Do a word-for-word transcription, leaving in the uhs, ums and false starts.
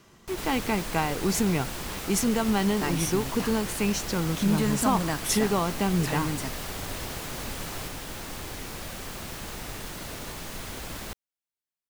깔깔깔 웃으며 이 순간만은 우리도 고등학생 시절로 돌아가서 즐거웠답니다.